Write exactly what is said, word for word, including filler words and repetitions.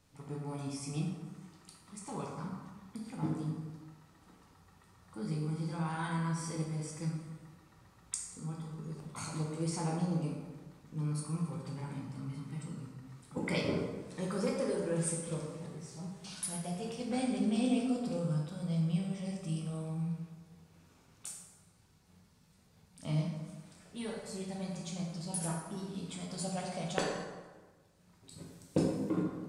proprio buonissimi. Questa volta li ho trovati così come si trova l'ananas e le pesche. Sono molto curiosa. Dopo i salamini non lo sconforto, veramente non mi sono piaciuti. Ok, le cosette dovrebbero essere pronte adesso. Guardate che belle mele che ho trovato nel mio giardino. Eh? Io solitamente ci metto sopra, ci metto sopra il ketchup